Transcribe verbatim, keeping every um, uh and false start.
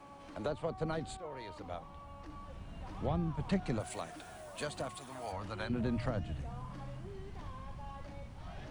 And that's what tonight's story is about. One particular flight, just after the war, that ended in tragedy.